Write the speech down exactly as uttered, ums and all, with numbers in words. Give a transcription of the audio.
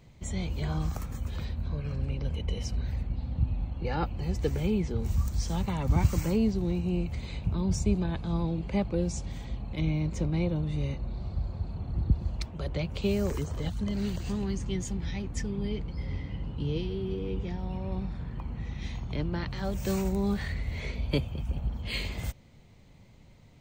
What's that, y'all? Hold on, let me look at this one. Yup, that's the basil. So I got a rock of basil in here. I don't see my um peppers and tomatoes yet. But that kale is definitely growing. It's getting some height to it. Yeah, y'all. And my outdoor.